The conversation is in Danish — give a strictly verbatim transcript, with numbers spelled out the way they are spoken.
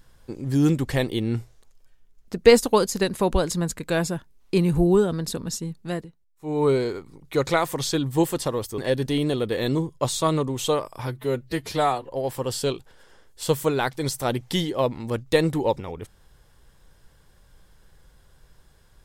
viden, du kan inden. Det bedste råd til den forberedelse, man skal gøre sig ind i hovedet, om man så må sige. Hvad er det? Få øh, gjort klar for dig selv, hvorfor tager du afsted? Er det det ene eller det andet? Og så når du så har gjort det klart over for dig selv, så få lagt en strategi om, hvordan du opnår det.